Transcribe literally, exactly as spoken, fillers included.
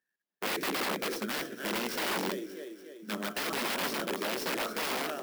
Personaje, no